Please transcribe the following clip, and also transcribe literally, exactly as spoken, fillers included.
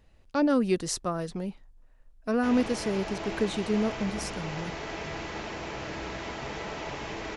I know you despise me. Allow me to say it is because you do not understand me.